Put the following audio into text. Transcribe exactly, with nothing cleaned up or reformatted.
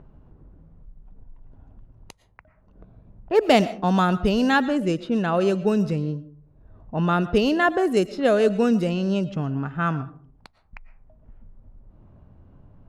Iben Ọmampanyin Abezekyi na oyɛ Gonjanyi. Ọmampanyin Abezekyi a oyɛ Gonjanyi nye John Mahama.